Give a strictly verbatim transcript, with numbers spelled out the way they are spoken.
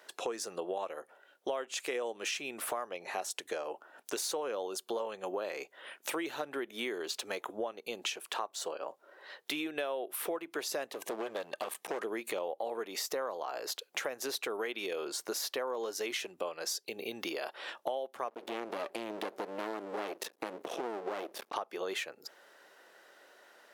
poison the water. Large-scale machine farming has to go. The soil is blowing away. Three hundred years to make one inch of topsoil. Do you know forty percent of the women of Puerto Rico already sterilized? Transistor radios, the sterilization bonus in India. All propaganda aimed at the non-white and poor white populations.